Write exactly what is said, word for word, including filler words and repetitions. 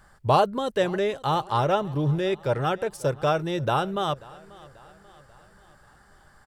બાદમાં તેમણે આ આરામગૃહને કર્ણાટક સરકારને દાનમાં આપ્યું.